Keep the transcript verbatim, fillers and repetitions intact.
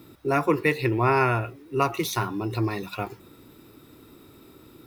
แล้วคุณเพชรเห็นว่ารอบที่สามมันทำไมเหรอครับ